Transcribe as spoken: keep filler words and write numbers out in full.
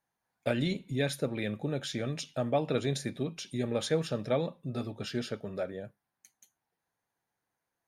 Allí ja establien connexions amb altres instituts i amb la seu central d'educació secundària.